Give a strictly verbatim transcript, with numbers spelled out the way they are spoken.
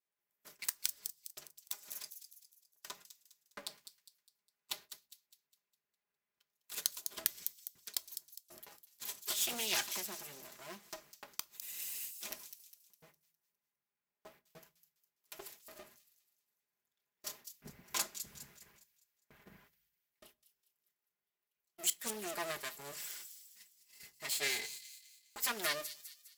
힘이 약해서 그런 건가요? 위통 민감하다고 다시 호접난